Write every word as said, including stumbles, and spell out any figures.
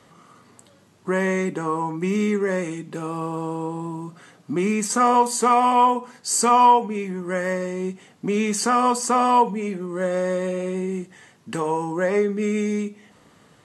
Re, do, mi, re, do. Mi, so, so, so, mi, re. Mi, so, so, mi, re. Do, re, mi.